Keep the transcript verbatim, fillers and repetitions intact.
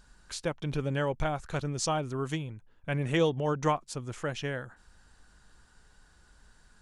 stepped into the narrow path cut in the side of the ravine and inhaled more draughts of the fresh air.